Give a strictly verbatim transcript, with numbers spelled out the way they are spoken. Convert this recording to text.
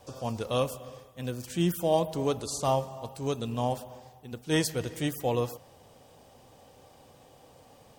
upon the earth, and if the tree fall toward the south or toward the north, in the place where the tree falleth,